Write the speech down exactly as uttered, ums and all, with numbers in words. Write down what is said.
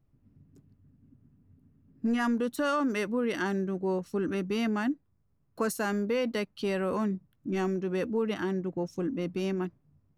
Nyamdu toy on ɓe ɓuri andugo fulɓe be man? Kosam be dakkere on nyamdu ɓe ɓuri andugo fulɓe be man.